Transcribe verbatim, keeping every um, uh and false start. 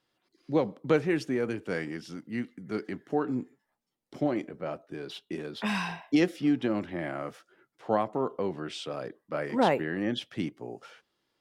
Well, but here's the other thing is that you the important point about this is if you don't have proper oversight by Right. experienced people